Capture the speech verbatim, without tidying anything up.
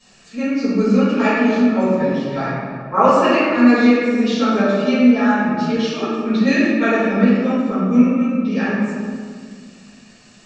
hin zu gesundheitlichen Auffälligkeiten. Außerdem engagiert sie sich schon seit vielen Jahren im Tierschutz und hilft bei der Vermittlung von Hunden, die eine